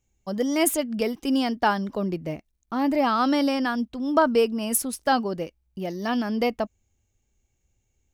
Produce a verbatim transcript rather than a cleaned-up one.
ಮೊದಲ್ನೇ ಸೆಟ್ ಗೆಲ್ತೀನಿ ಅಂತ ಅನ್ಕೊಂಡಿದ್ದೆ, ಆದ್ರೆ ಆಮೇಲೆ ನಾನ್ ತುಂಬಾ ಬೇಗ್ನೇ ಸುಸ್ತಾಗೋದೆ. ಎಲ್ಲ ನಂದೇ ತಪ್ಪು.